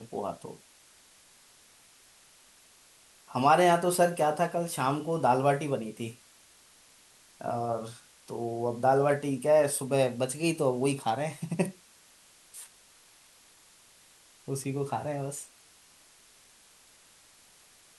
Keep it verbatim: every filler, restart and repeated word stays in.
पोहा तो हमारे यहाँ तो सर क्या था, कल शाम को दाल बाटी बनी थी। और तो अब दाल बाटी क्या है, सुबह बच गई तो वही खा रहे हैं। उसी को खा रहे हैं बस।